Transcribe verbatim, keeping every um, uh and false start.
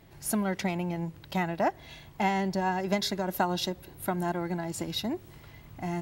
similar training in Canada, and uh, eventually got a fellowship from that organization. And